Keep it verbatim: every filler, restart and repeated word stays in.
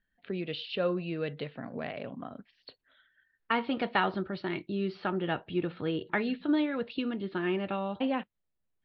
for you to show you a different way almost. I think a thousand percent. You summed it up beautifully. Are you familiar with human design at all? Yeah.